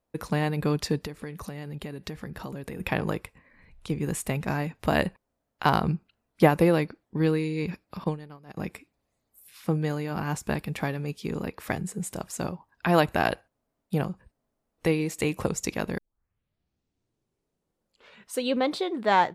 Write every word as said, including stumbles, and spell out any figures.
the clan and go to a different clan and get a different color, they kind of like give you the stank eye. But um yeah, they like really hone in on that like familial aspect and try to make you like friends and stuff. So I like that, you know, they stay close together. So you mentioned that